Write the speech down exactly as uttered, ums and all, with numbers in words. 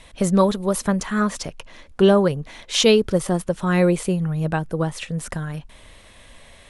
His motive was fantastic, glowing, shapeless as the fiery scenery about the western sky.